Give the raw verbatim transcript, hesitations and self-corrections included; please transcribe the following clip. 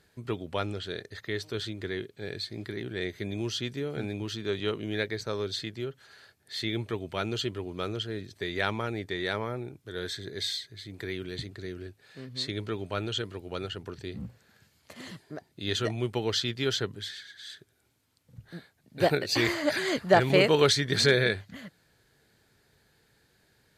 preocupándose. Es que esto es increíble, es increíble. Es que en ningún sitio, en ningún sitio, yo, mira que he estado en sitios, siguen preocupándose y preocupándose, te llaman y te llaman, pero es, es, es increíble, es increíble. Uh-huh. Siguen preocupándose, preocupándose por ti. I eso en muy pocos sitios se... De, sí, de en fet, muy pocos sitios se...